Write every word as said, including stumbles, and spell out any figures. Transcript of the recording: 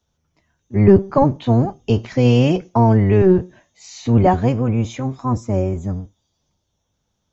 Le canton est créé en le sous la Révolution française.